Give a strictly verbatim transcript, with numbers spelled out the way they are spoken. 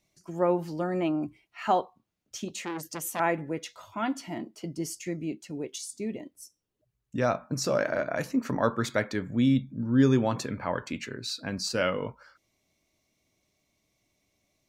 Grove Learning help teachers decide which content to distribute to which students? Yeah. And so I, I think from our perspective, we really want to empower teachers. And so